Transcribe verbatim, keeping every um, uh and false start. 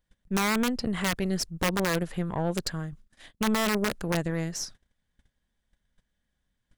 Merriment and happiness bubble out of him all the time, no matter what the weather is.